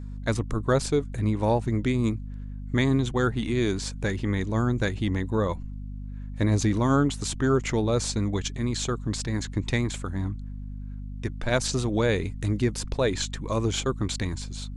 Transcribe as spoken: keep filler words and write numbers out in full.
As a progressive and evolving being, man is where he is, that he may learn, that he may grow. And as he learns the spiritual lesson which any circumstance contains for him, it passes away and gives place to other circumstances.